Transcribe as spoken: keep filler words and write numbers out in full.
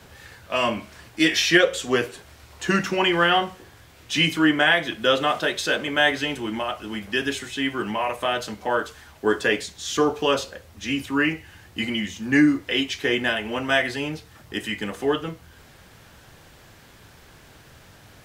Um, it ships with two twenty round G three mags. It does not take S E T M I magazines. We, we did this receiver and modified some parts where it takes surplus G three. You can use new H K ninety-one magazines if you can afford them.